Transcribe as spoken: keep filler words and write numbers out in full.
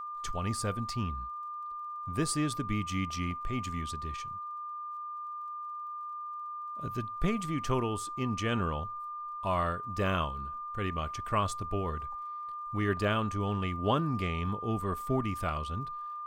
twenty seventeen. This is the B G G Page Views edition. Uh, the page view totals in general are down pretty much across the board. We are down to only one game over forty thousand,